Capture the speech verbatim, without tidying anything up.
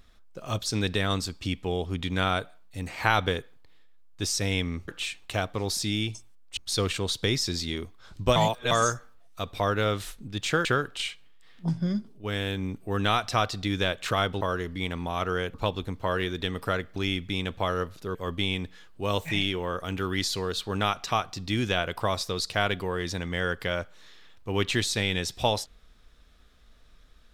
the ups and the downs of people who do not inhabit the same capital C social space as you, but all are a part of the church. church. Mm-hmm. When we're not taught to do that tribal party, being a moderate Republican Party, the Democratic believe being a part of the, or being wealthy or under-resourced, we're not taught to do that across those categories in America. But what you're saying is, Paul